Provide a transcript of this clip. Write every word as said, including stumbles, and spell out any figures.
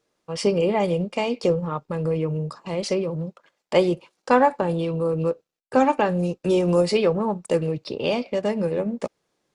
Họ suy nghĩ ra những cái trường hợp mà người dùng có thể sử dụng. Tại vì có rất là nhiều người người có rất là nhiều nhiều người sử dụng, đúng hông? Từ người trẻ cho tới người lớn tuổi.